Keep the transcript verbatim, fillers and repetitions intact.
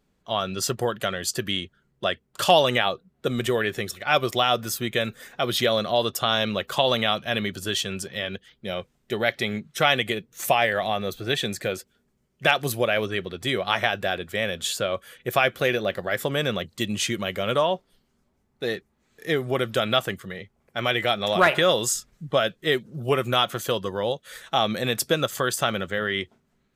on the support gunners to be like calling out the majority of things. Like I was loud this weekend. I was yelling all the time, like calling out enemy positions and, you know, directing, trying to get fire on those positions because that was what I was able to do. I had that advantage. So if I played it like a rifleman and like didn't shoot my gun at all, it, it would have done nothing for me. I might have gotten a lot right. of kills, but it would have not fulfilled the role. Um, and it's been the first time in a very